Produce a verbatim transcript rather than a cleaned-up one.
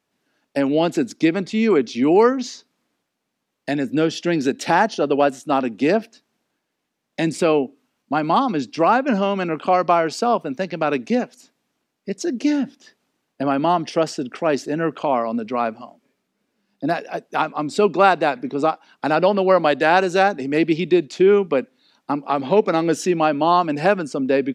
And once it's given to you, it's yours. And there's no strings attached. Otherwise, it's not a gift. And so my mom is driving home in her car by herself and thinking about a gift. It's a gift. And my mom trusted Christ in her car on the drive home. And I, I, I'm so glad that because I, and I don't know where my dad is at. Maybe he did too, but I'm, I'm hoping I'm going to see my mom in heaven someday because